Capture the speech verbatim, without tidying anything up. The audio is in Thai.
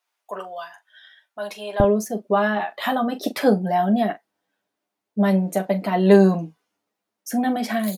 กลัวบางทีเรารู้สึกว่าถ้าเราไม่คิดถึงแล้วเนี่ยมันจะเป็นการลืมซึ่งนั่นไม่ใช่